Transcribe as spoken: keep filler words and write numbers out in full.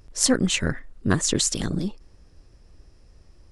Certain sure, Master Stanley.